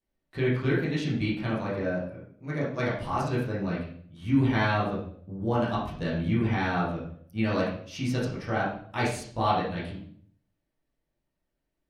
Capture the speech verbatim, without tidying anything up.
Could a clear condition be kind of like a like a like a positive thing, like, you have one-upped them, you have you know, like, she sets up a trap, I spot it, and I can